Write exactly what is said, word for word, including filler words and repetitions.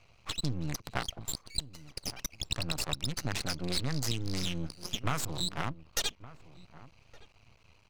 Ten osobnik naśladuje między innymi Masłowka,